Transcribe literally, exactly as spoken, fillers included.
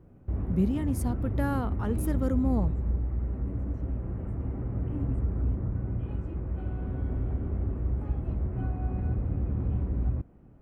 பிரியாணி சாப்பிட்டா அல்சர் வருமோ?